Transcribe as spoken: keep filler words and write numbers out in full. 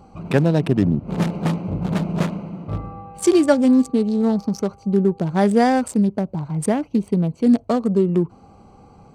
Canal Académie. Si les organismes vivants sont sortis de l'eau par hasard, ce n'est pas par hasard qu'ils se maintiennent hors de l'eau.